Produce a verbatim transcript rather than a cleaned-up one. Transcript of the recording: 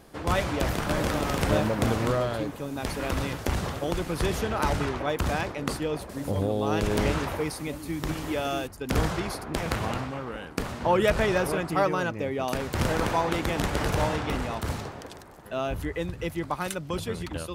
Right, we have uh, the right. killing accidentally. Older position. I'll be right back. N C O's reform oh. the line. Again, we're facing it to the uh, to the northeast. Oh yeah, hey, that's what an entire line up there, y'all. Hey, prepare to volley again. Prepare to volley again, y'all. Uh, if you're in, if you're behind the bushes, you can still.